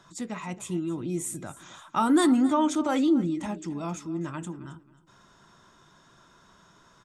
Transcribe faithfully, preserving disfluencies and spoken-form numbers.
这个还挺有意思的啊。那您刚刚说到印尼，它主要属于哪种呢？